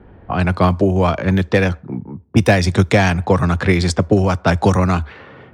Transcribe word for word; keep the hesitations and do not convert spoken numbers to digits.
ainakaan puhua, en nyt tiedä pitäisikö koronakriisistä puhua tai korona